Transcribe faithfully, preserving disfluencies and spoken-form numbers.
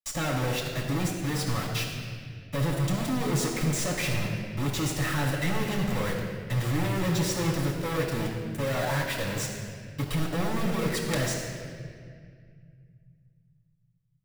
established at least this much, that if duty is a conception which is to have any import and real legislative authority for our actions, it can only be expressed